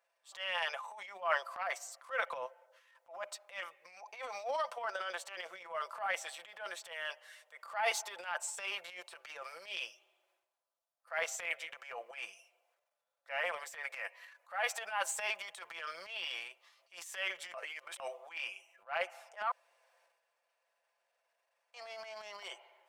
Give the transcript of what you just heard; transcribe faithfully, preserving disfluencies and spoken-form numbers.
Understand who you are in Christ is critical. But what if, even more important than understanding who you are in Christ is you need to understand that Christ did not save you to be a me. Christ saved you to be a we. Okay, let me say it again. Christ did not save you to be a me. He saved you to be a we, right? You know, me, me, me, me, me.